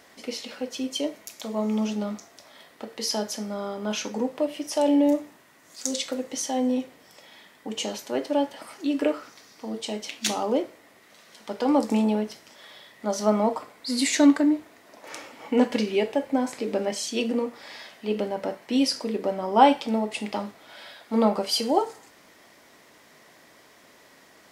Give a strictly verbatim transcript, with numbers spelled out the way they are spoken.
Если хотите, то вам нужно подписаться на нашу группу официальную, ссылочка в описании, участвовать в разных играх, получать баллы, а потом обменивать на звонок с девчонками, на привет от нас, либо на сигну, либо на подписку, либо на лайки. Ну, в общем, там много всего.